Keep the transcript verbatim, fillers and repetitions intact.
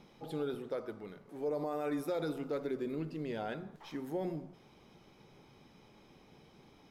obținut rezultate bune. Vom analiza rezultatele din ultimii ani și vom